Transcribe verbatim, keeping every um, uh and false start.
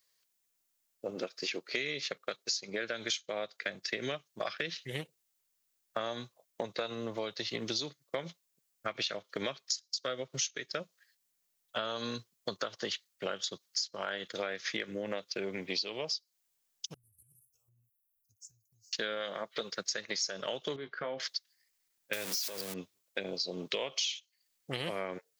Dann dachte ich, okay, ich habe gerade ein bisschen Geld angespart, kein Thema, mache ich. Mhm. Ähm, und dann wollte ich ihn besuchen kommen. Habe ich auch gemacht, zwei Wochen später. Ähm, und dachte, ich bleibe so zwei, drei, vier Monate, irgendwie sowas. Ich äh, habe dann tatsächlich sein Auto gekauft. Äh, das war so ein, äh, so ein Dodge. Mhm. Ähm,